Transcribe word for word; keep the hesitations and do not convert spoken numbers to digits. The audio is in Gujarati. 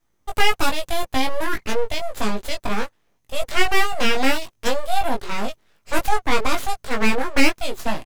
તરીકે તેમનો અંતિમ ચલચિત્ર તીખાબાઈ નાલાય અંગીરું થાય હજુ પ્રદર્શિત થવાનું બાકી છે.